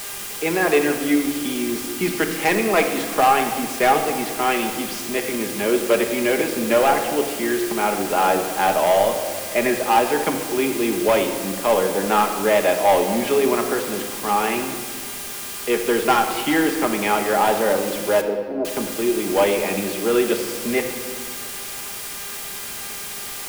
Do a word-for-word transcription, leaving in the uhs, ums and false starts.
In that interview, he's he's pretending like he's crying. He sounds like he's crying. He keeps sniffing his nose. But if you notice, no actual tears come out of his eyes at all. And his eyes are completely white in color. They're not red at all. Usually when a person is crying, if there's not tears coming out, your eyes are at least red. They're completely white, and he's really just sniffing.